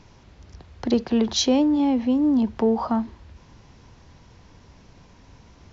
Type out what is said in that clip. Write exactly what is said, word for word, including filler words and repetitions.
приключения винни пуха